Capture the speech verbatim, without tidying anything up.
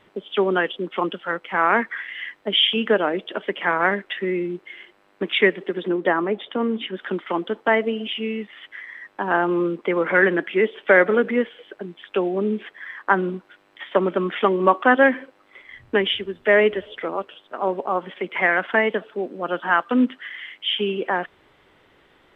was thrown out in front of her car. As she got out of the car to make sure that there was no damage done, she was confronted by these youths. Um, they were hurling abuse, verbal abuse and stones, and some of them flung muck at her. Now, she was very distraught, obviously terrified of what had happened. She uh,